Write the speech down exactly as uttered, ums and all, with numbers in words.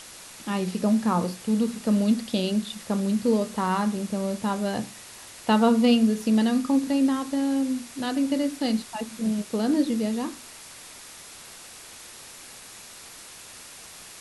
Aí fica um caos, tudo fica muito quente, fica muito lotado, então eu tava, tava vendo assim, mas não encontrei nada, nada interessante. Tá com planos de viajar?